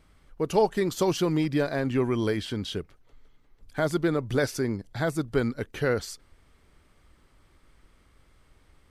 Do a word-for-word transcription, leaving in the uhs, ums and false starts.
We're talking social media and your relationship. Has it been a blessing? Has it been a curse?